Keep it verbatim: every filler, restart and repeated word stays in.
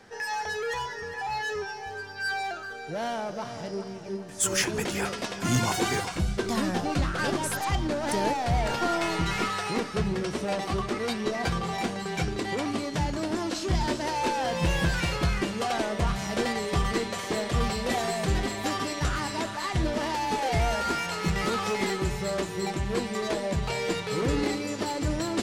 يا بحر سوشيال ميديا ما فوقها وكل صوت ليا واللي مالوش امان يا بحر الانسانيه بتلعب الوان وكل صوت ليا واللي